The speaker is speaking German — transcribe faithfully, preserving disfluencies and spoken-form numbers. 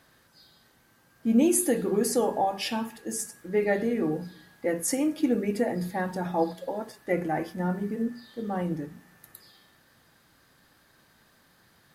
Die nächste größere Ortschaft ist Vegadeo, der zehn Kilometer entfernte Hauptort der gleichnamigen Gemeinde.